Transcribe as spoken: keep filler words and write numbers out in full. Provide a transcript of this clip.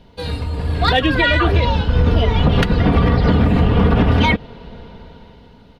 Laju sikit, laju sikit.